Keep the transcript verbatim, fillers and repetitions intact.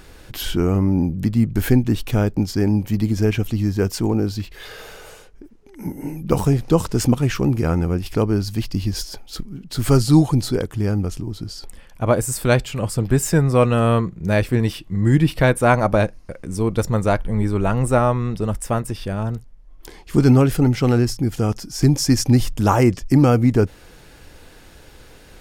und, ähm, wie die Befindlichkeiten sind, wie die gesellschaftliche Situation ist. Ich, doch, doch, das mache ich schon gerne, weil ich glaube, dass es wichtig ist, zu, zu versuchen zu erklären, was los ist. Aber ist es vielleicht schon auch so ein bisschen so eine, naja, ich will nicht Müdigkeit sagen, aber so, dass man sagt, irgendwie so langsam, so nach zwanzig Jahren? Ich wurde neulich von einem Journalisten gefragt, sind Sie es nicht leid, immer wieder